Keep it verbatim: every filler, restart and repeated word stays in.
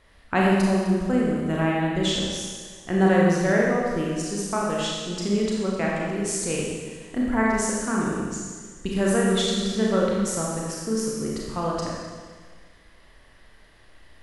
I have told him plainly that I am ambitious, and that I was very well pleased his father should continue to look after the estate and practice of commons, because I wished him to devote himself exclusively to politics.